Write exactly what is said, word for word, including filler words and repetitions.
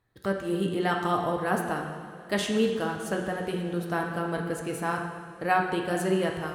قط یہی علاقہ اور راستہ کشمیر کا سلطنت ہندوستان کا مرکز کے ساتھ رابطے کا ذریعہ تھا ۔